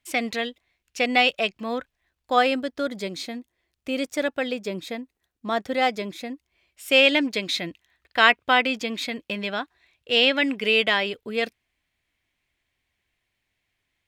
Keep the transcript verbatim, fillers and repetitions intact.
central, Chennai Egmore, Coimbatore junction, Tiruchirappalli junction, മധുര junction, Salem junction, Katpadi junction എന്നിവ A one ഗ്രേഡായി ഉയർ